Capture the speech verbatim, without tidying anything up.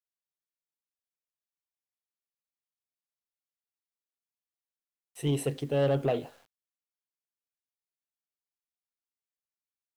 Sí, cerquita de la playa.